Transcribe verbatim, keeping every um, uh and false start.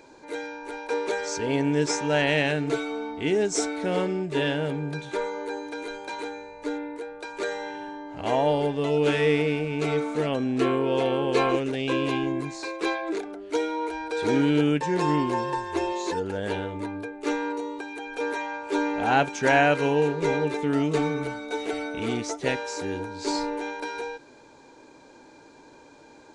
saying this land is condemned. All the way from New Orleans to Jerusalem, I've traveled through East Texas,